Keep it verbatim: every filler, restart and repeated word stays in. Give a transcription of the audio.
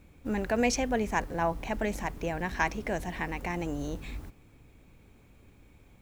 มันก็ไม่ใช่บริษัทเราแค่บริษัทเดียวนะคะที่เกิดสถานการณ์อย่างนี้